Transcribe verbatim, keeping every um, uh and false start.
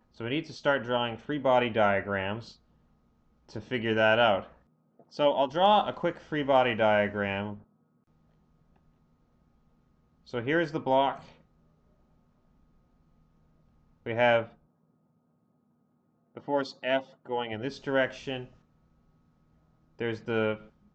So we need to start drawing free body diagrams to figure that out. So I'll draw a quick free body diagram. So here's the block. We have the force F going in this direction. There's the